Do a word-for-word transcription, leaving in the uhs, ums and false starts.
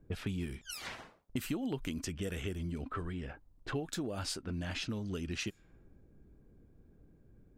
for you. If you're looking to get ahead in your career, talk to us at the National Leadership